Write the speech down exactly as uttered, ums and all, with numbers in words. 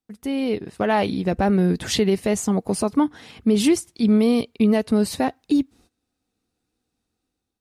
voilà, il va pas me toucher les fesses sans mon consentement, mais juste il met une atmosphère hyper